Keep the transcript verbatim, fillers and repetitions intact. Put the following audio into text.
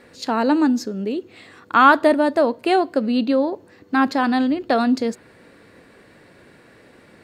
చాలా మంత్స్ ఉంది. ఆ తర్వాత ఒకే ఒక్క వీడియో నా ఛానల్ని టర్న్ చేస్తాను.